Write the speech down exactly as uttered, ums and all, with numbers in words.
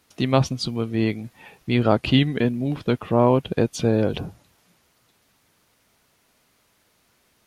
die Massen zu bewegen, wie Rakim in "Move the Crowd" erzählt.